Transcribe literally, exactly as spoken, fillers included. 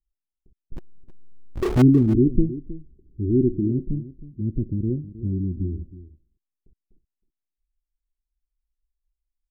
William Ruto, Uhuru Kenyatta, Martha Karua na Raila Odinga.